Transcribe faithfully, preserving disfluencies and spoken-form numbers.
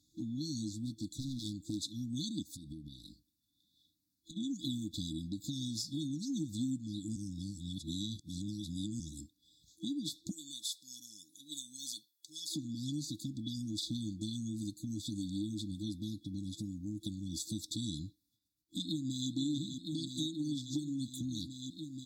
was what the Canyon critics already figured out. It was irritating because, you know, when they reviewed my early nineties, when I was ninety-nine, it was pretty much spot on. I mean, it was a plus or minus a couple dollars here and there over the course of the years, and it goes back to when I started working when I was fifteen. Maybe, but it was generally correct.